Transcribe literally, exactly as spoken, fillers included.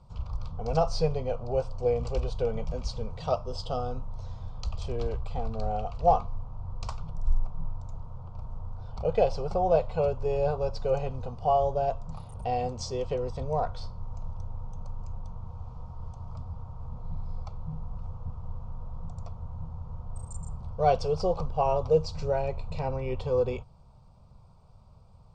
And we're not sending it with blend, we're just doing an instant cut this time to camera one. Okay, so with all that code there, let's go ahead and compile that and see if everything works. Right, so it's all compiled. Let's drag camera utility